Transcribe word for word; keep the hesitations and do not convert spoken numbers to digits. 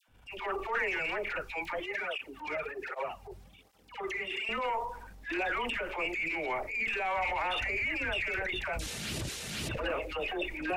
incorporen a nuestras compañeras a su lugar de trabajo, porque si no, la lucha continúa y la vamos a seguir nacionalizando. Una situación similar